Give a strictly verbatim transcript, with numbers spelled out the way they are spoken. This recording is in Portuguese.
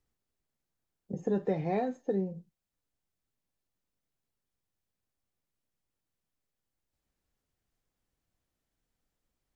Extraterrestre?